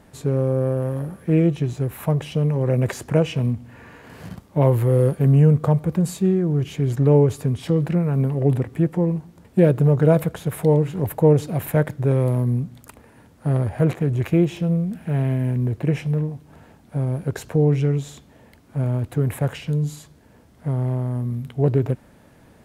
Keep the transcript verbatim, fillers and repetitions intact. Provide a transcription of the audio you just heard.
Uh, age is a function or an expression of uh, immune competency, which is lowest in children and in older people. Yeah, demographics of course, of course affect the um, uh, health education and nutritional uh, exposures uh, to infections, um, whether the